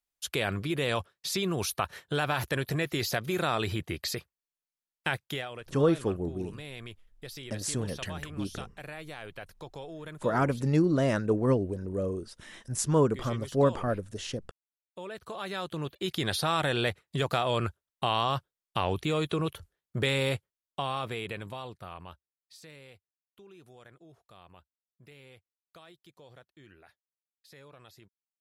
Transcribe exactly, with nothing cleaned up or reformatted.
Skean video sinusta lävähtänyt netissä viraalihitiksi. Äkkiä olet joyful were we, meemi, ja siinä and soon it turned to weeping. Räjäytät koko uuden For out of the new land a whirlwind rose, and smote upon the forepart of the ship. Oletko ajautunut ikinä saarelle, joka on A. autioitunut, B. aaveiden valtaama, C. tulivuoren uhkaama, D. kaikki kohdat yllä. Seurannasi